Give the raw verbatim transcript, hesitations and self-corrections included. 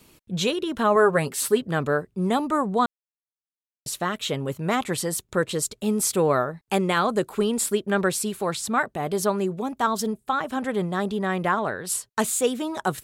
J D Power ranks Sleep Number number one satisfaction with mattresses purchased in-store. And now the Queen Sleep Number C four Smart Bed is only one thousand five hundred ninety-nine dollars, a saving of